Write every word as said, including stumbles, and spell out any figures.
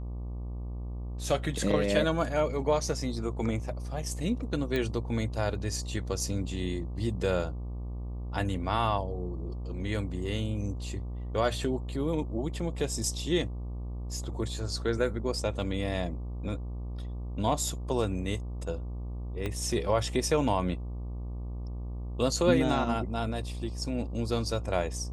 Só que o Discovery É, Channel, é uma- eu, eu gosto assim de documentário. Faz tempo que eu não vejo documentário desse tipo assim de vida animal, meio ambiente. Eu acho que o, o último que assisti, se tu curte essas coisas, deve gostar também, é N- Nosso Planeta. Esse, eu acho que esse é o nome. Lançou aí na, não, na Netflix um- uns anos atrás.